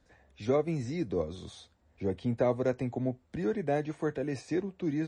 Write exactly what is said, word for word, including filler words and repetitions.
Jovens e idosos. Joaquim Távora tem como prioridade fortalecer o turismo